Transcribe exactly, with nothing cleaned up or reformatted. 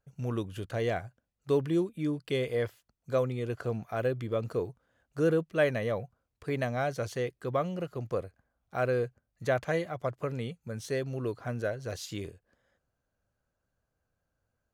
मुलुग जुथायआ W U के F गावनि रोखोम आरो बिबांखौ गोरोब लायनायाव फैनाङा जासे गोबां रोखोमफोर आरो जाथाय आफादफोरनि मोनसे मुलुग हान्जा जासियो।